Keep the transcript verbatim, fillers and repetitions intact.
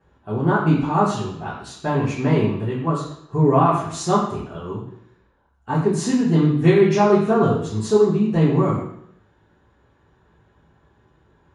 I will not be positive about the Spanish Main, but it was hurrah for something, oh! I considered them very jolly fellows, and so indeed they were.